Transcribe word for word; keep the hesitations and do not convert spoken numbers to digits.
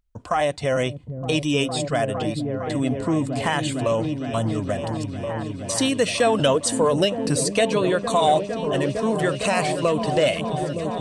proprietary eighty-eight strategies to improve cash flow on your rentals. See the show notes for a link to schedule your call and improve your cash flow today.